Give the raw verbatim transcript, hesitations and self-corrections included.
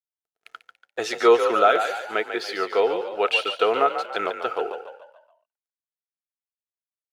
As you go through life, make this your goal, watch the donut and not the hole.